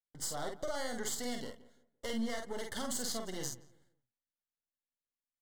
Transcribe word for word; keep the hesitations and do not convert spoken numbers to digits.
side, but I understand it. And yet, when it comes to something as